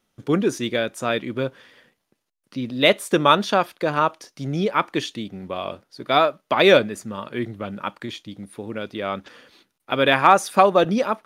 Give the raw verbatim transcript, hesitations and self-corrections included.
Bundesliga-Zeit über die letzte Mannschaft gehabt, die nie abgestiegen war. Sogar Bayern ist mal irgendwann abgestiegen vor hundert Jahren. Aber der H S V war nie ab,